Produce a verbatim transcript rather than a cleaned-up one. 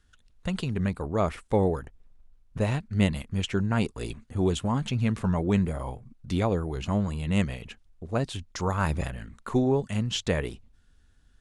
thinking to make a rush forward. That minute, Mister Knightley, who was watching him from a window, the other was only an image, lets drive at him, cool and steady.